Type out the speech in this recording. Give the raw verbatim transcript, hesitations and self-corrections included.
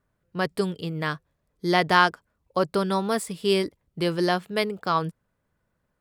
ꯃꯇꯨꯡ ꯏꯟꯅ Ladakh autonomous hill development council